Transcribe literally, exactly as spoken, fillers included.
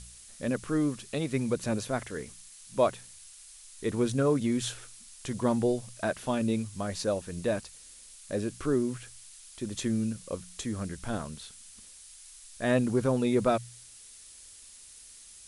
and it proved anything but satisfactory. But it was no use to grumble at finding myself in debt, as it proved to the tune of two hundred pounds, and with only about